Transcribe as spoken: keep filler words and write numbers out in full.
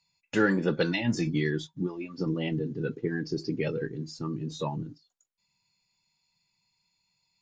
During the Bonanza years, Williams and Landon did appearances together in some installments.